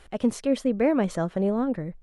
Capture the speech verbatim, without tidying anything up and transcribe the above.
I can scarcely bear myself any longer.